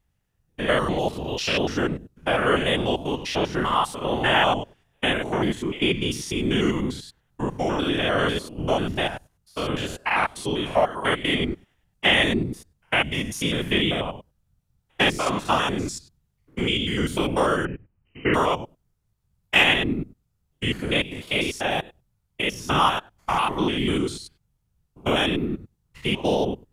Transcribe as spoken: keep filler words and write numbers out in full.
There are multiple children that are in a local children's hospital now, and according to A B C News, reportedly there is one death. So just absolutely heartbreaking. And I did see the video. And sometimes we use the word hero, and you can make the case that it's not properly used when people